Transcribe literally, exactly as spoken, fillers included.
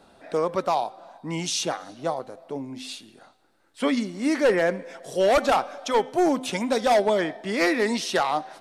得不到你想要的东西呀。所以一个人活着就不停地要为别人想，